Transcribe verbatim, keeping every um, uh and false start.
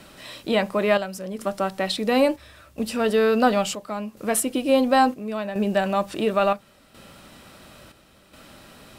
Ilyenkor jellemző a nyitvatartás idején, úgyhogy nagyon sokan veszik igénybe, majdnem minden nap ír valaki.